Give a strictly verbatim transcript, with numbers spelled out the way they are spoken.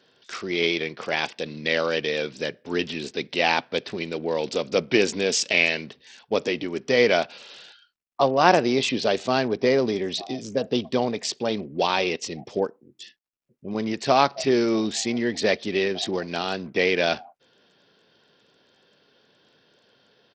create and craft a narrative that bridges the gap between the worlds of the business and what they do with data. A lot of the issues I find with data leaders is that they don't explain why it's important. And when you talk to senior executives who are non-data